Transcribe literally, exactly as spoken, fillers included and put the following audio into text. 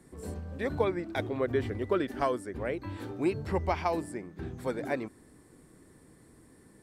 Do you call it accommodation? You call it housing, right? We need proper housing for the animals.